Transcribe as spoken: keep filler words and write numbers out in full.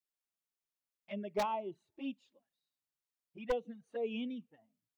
And the guy is speechless. He doesn't say anything.